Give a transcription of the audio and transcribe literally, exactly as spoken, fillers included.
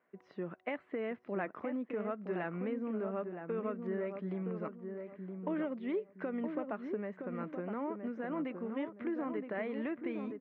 Sur R C F pour la chronique Europe de la Maison d'Europe, Europe Direct Limousin. Aujourd'hui, comme une fois par semestre maintenant, nous allons découvrir plus en détail le pays